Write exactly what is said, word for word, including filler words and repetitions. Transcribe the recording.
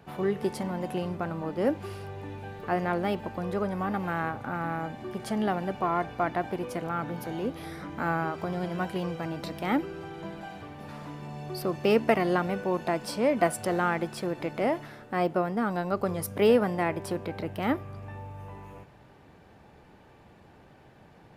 Full kitchen வந்து clean பண்ணும்போது. அதனால தான் இப்போ கொஞ்சம் கொஞ்சமாக நம்ம கிச்சனில் வந்து பார்ட் பார்ட்டாக பிரிச்சிடலாம் அப்படின்னு சொல்லி கொஞ்சம் கொஞ்சமாக க்ளீன் பண்ணிகிட்ருக்கேன். ஸோ பேப்பர் எல்லாமே போட்டாச்சு, டஸ்ட்டெல்லாம் அடித்து விட்டுட்டு இப்போ வந்து அங்கங்கே கொஞ்சம் ஸ்ப்ரே வந்து அடித்து விட்டுட்ருக்கேன்.